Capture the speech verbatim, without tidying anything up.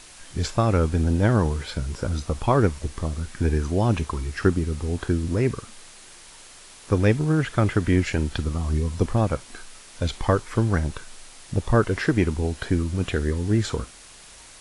is thought of in the narrower sense as the part of the product that is logically attributable to labor. The laborer's contribution to the value of the product, as part from rent, the part attributable to material resource.